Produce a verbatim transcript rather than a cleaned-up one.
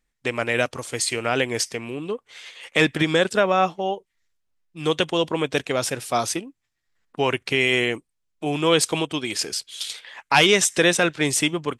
de manera profesional en este mundo. El primer trabajo no te puedo prometer que va a ser fácil porque uno es como tú dices. Hay estrés al principio porque